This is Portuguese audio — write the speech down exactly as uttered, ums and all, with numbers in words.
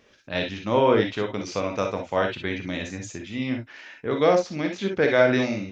é, de noite, ou quando o sol não está tão forte, bem de manhãzinha cedinho. Eu gosto muito de pegar ali um